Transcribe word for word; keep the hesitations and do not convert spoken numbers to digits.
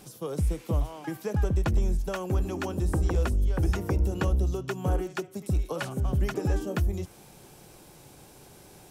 For a second, reflect on the things done when they want to see us. Believe it or not, a lot of marriage they pity us. Regulation finish.